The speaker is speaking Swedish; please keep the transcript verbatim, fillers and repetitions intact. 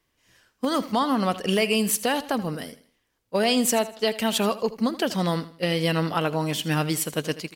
Hon uppmanar honom att lägga in stöten på mig. Och jag inser att jag kanske har uppmuntrat honom eh, genom alla gånger som jag har visat att jag tycker